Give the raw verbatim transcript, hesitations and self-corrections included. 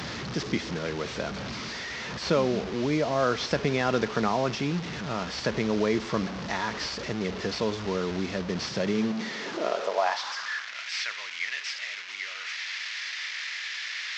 just be familiar with them. So we are stepping out of the chronology, uh, stepping away from Acts and the epistles where we have been studying uh, the last